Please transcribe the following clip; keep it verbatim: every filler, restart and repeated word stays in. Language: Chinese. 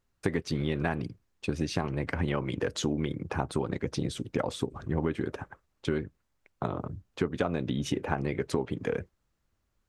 这个经验，那你就是像那个很有名的朱铭，他做那个金属雕塑，你会不会觉得他就呃就比较能理解他那个作品的